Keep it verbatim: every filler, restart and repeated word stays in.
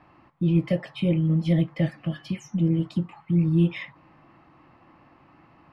Il est actuellement directeur sportif de l'équipe Villiers.